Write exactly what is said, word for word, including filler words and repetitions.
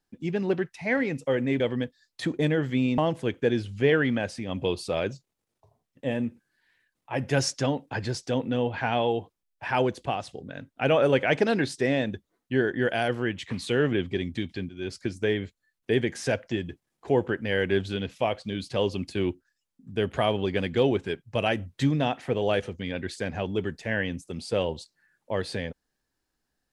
Even libertarians are enabling government to intervene in conflict that is very messy on both sides. And I just don't, I just don't know how, how it's possible, man. I don't like, I can understand your, your average conservative getting duped into this because they've, they've accepted corporate narratives. And if Fox News tells them to, they're probably going to go with it. But I do not for the life of me understand how libertarians themselves are saying